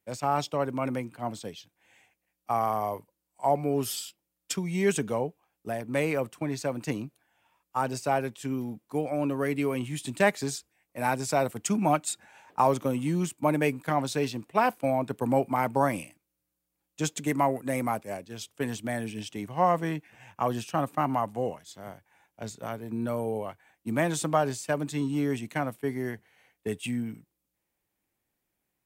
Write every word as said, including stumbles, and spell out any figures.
That's how I started Money Making Conversation. Uh, almost two years ago, like May of twenty seventeen, I decided to go on the radio in Houston, Texas, and I decided for two months I was going to use Money Making Conversation platform to promote my brand, just to get my name out there. I just finished managing Steve Harvey. I was just trying to find my voice. I, I, I didn't know. Uh, you manage somebody seventeen years, you kind of figure that you